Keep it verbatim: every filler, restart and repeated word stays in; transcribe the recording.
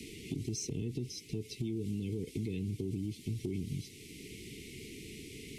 He decided that he would never again believe in dreams.